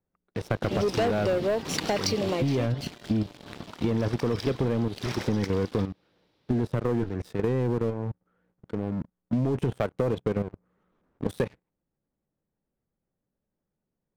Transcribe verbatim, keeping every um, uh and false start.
esa capacidad de empatía, y, y en la psicología podríamos decir que tiene que ver con el desarrollo del cerebro, como muchos factores, pero no sé.